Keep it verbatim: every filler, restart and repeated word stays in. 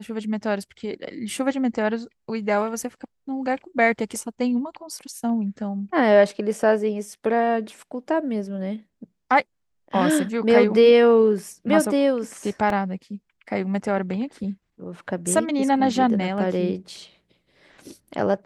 chuva de meteoros, porque eh, chuva de meteoros, o ideal é você ficar num lugar coberto. E aqui só tem uma construção, então. Ah, eu acho que eles fazem isso pra dificultar mesmo, né? Ai! Ó, você viu? Meu Caiu um. Deus! Meu Nossa, eu fiquei Deus! parada aqui. Caiu um meteoro bem aqui. Eu vou ficar Essa bem aqui menina na escondida na janela aqui. parede. Ela